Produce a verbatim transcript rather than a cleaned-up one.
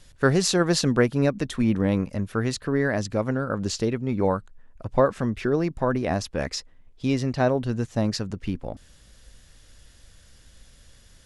For his service in breaking up the Tweed Ring and for his career as governor of the state of New York, apart from purely party aspects, he is entitled to the thanks of the people.